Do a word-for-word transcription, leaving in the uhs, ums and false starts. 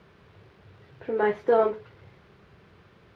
from my stump.